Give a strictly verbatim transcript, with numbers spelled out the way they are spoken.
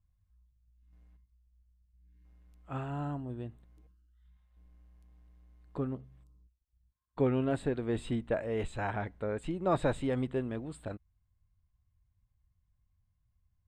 Ah, muy bien. Con, con una cervecita, exacto. Sí, no, o sea, sí, a mí también me gustan.